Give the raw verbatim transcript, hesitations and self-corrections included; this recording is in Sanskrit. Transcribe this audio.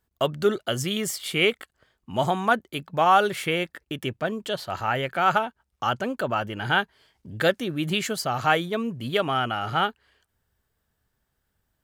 अब्दुल् अज़ीज़् शेख्, मोहम्मद् इक्बाल् शेख् इति पञ्च सहायकाः आतङ्कवादिनः गतिविधिषु साहाय्यं दीयमानाः